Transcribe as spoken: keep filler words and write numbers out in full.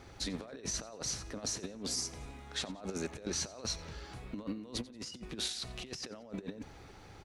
em várias salas, que nós teremos chamadas de telesalas, no, nos municípios que serão aderentes